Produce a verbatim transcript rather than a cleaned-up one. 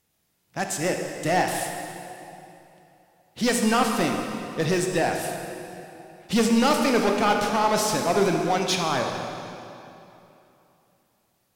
That's it, death. He has nothing at his death. He has nothing of what God promised him other than one child.